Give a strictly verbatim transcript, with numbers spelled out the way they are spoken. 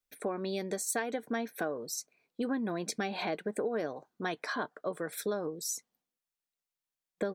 for me in the sight of my foes. You anoint my head with oil, my cup overflows. The